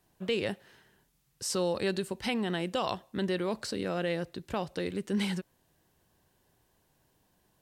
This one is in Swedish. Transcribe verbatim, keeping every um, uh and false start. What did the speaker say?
det. Så ja, du får pengarna idag, men det du också gör är att du pratar ju lite ned.